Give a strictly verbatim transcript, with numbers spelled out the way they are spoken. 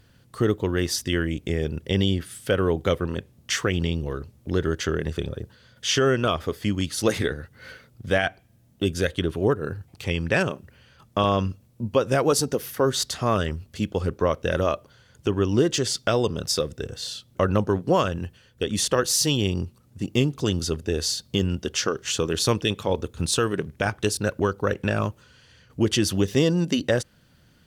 critical race theory in any federal government training or literature or anything like that. Sure enough, a few weeks later, that executive order came down. Um, but that wasn't the first time people had brought that up. The religious elements of this are, number one, that you start seeing the inklings of this in the church. So there's something called the Conservative Baptist Network right now, which is within the S